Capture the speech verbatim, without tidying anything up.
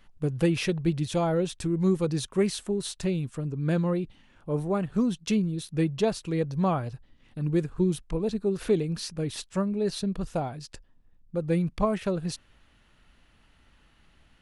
but they should be desirous to remove a disgraceful stain from the memory of one whose genius they justly admired, and with whose political feelings they strongly sympathized. But the impartial his